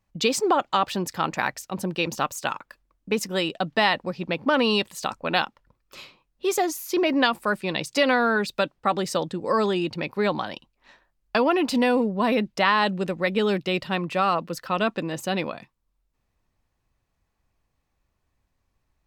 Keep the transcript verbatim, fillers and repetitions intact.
Jason bought options contracts on some GameStop stock, basically a bet where he'd make money if the stock went up. He says he made enough for a few nice dinners, but probably sold too early to make real money. I wanted to know why a dad with a regular daytime job was caught up in this anyway.